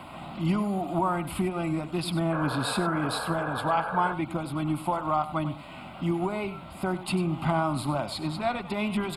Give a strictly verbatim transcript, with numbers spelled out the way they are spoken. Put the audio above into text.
you weren't feeling that this man was a serious threat as Rahman, because when you fought Rahman, you weighed thirteen pounds less. Is that a dangerous